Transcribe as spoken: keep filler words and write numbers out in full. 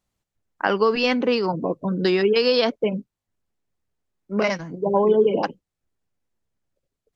Algo bien rico, para cuando yo llegue ya esté. Bueno, ya voy a llegar.